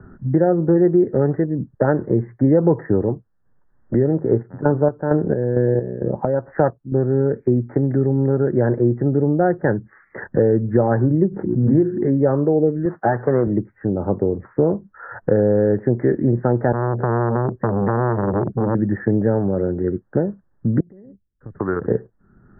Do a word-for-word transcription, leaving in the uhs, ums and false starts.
Biraz böyle bir önce bir ben eskiye bakıyorum. Diyorum ki eskiden zaten e, hayat şartları, eğitim durumları yani eğitim durum derken e, cahillik bir yanda olabilir. Erken evlilik için daha doğrusu. E, çünkü insan kendini gibi bir düşüncem var öncelikle. Bir de Katılıyorum. e,